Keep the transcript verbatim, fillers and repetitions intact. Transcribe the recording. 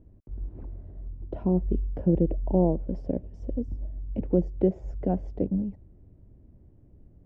Toffee coated all the surfaces. It was disgustingly